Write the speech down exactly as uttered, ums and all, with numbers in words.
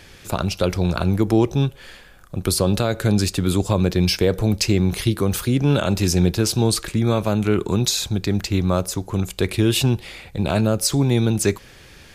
Veranstaltungen angeboten. Und bis Sonntag können sich die Besucher mit den Schwerpunktthemen Krieg und Frieden, Antisemitismus, Klimawandel und mit dem Thema Zukunft der Kirchen in einer zunehmend säkularen